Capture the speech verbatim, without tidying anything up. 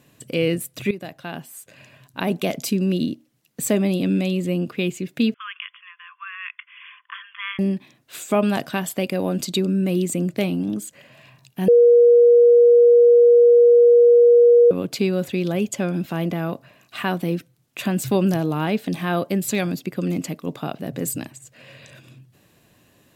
is through that class, I get to meet so many amazing creative people. I get to know their work. And then from that class, they go on to do amazing things. And or two or three later and find out how they've transformed their life and how Instagram has become an integral part of their business.